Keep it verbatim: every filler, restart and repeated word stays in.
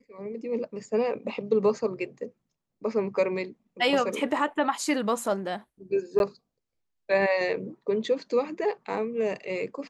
المعلومة دي ولا لأ، بس أنا باحب البصل جدًا، بصل مكرمل، ايوه البصل بتحبي حتى محشي البصل ده. بالضبط. فكنت شُفت واحدة عاملة آآ كفتة